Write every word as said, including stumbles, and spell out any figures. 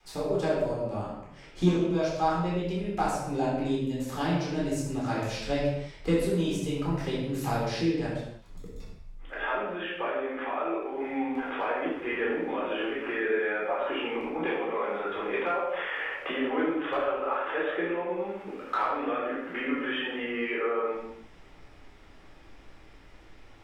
verurteilt worden war. Hierüber sprachen wir mit dem im Baskenland lebenden freien Journalisten Ralf Streck, der zunächst den konkreten Fall schildert. Es handelt sich bei dem Fall um zwei Mitglieder, mutmaßliche Mitglieder der baskischen Untergrundorganisation E T A. Die wurden zweitausendacht festgenommen, kamen dann wie üblich in die äh,